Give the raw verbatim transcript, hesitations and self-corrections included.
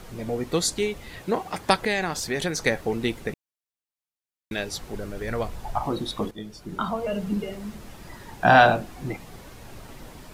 nemovitosti, no a také na svěřenské fondy, které dnes budeme věnovat. Ahoj, Zuzko. Ahoj, dobrý den. Uh, ne.